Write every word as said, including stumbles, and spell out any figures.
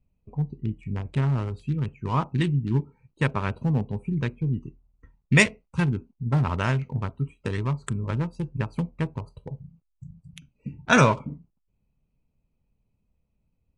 compte et tu n'as qu'à suivre et tu auras les vidéos qui apparaîtront dans ton fil d'actualité. Mais trêve de bavardage, on va tout de suite aller voir ce que nous réserve cette version quatorze point trois. Alors,